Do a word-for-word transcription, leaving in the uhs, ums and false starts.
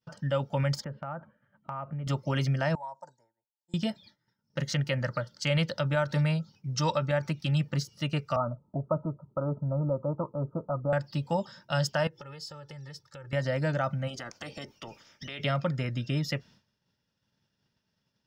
Documents के साथ आपने जो कॉलेज मिला है वहाँ पर दे दें। ठीक है, परीक्षण केंद्र पर चयनित अभ्यर्थियों में जो अभ्यर्थी किन्हीं परिस्थिति के कारण उपस्थित प्रवेश नहीं लेते हैं तो ऐसे अभ्यर्थी को अस्थायी प्रवेश सवैतः निरस्त कर दिया जाएगा अगर आप नहीं जाते हैं तो। डेट यहाँ पर दे दी गई। उसे